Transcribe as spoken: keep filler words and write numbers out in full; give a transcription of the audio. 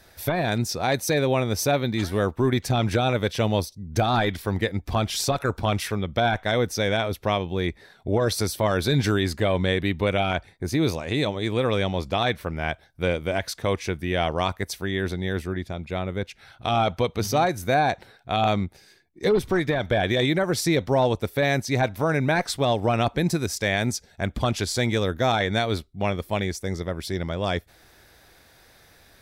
fans. I'd say the one in the seventies where Rudy Tomjanovich almost died from getting punched, sucker punched from the back. I would say that was probably worse as far as injuries go, maybe, but uh, because he was like he he literally almost died from that. The the ex coach of the uh, Rockets for years and years, Rudy Tomjanovich. Uh, but besides that, um. It was pretty damn bad. Yeah, you never see a brawl with the fans. You had Vernon Maxwell run up into the stands and punch a singular guy, and that was one of the funniest things I've ever seen in my life.